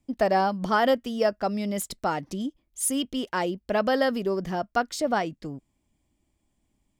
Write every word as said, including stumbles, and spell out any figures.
ನಂತರ ಭಾರತೀಯ communist party (CPI) ಪ್ರಬಲ ವಿರೋಧ ಪಕ್ಷವಾಯಿತು.